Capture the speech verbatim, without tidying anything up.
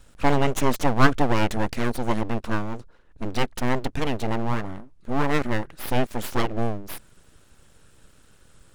Colonel Winchester walked away to a council that had been called, and Dick turned to Pennington and Warner, who were not hurt, save for slight wounds.